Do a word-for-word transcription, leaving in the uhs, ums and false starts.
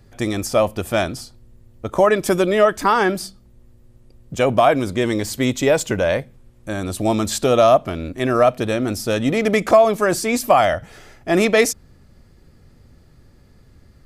acting in self-defense. According to the New York Times, Joe Biden was giving a speech yesterday, and this woman stood up and interrupted him and said, "You need to be calling for a ceasefire." And he basically